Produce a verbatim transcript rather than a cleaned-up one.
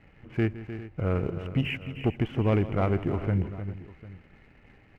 si spíš popisovali právě ty ofendy.